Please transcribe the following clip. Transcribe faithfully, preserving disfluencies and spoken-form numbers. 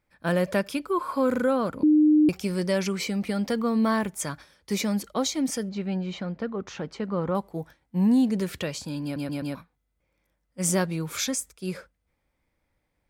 ale takiego horroru, jaki wydarzył się piątego marca tysiąc osiemset dziewięćdziesiątego trzeciego roku, nigdy wcześniej nie, nie, nie, nie. Zabił wszystkich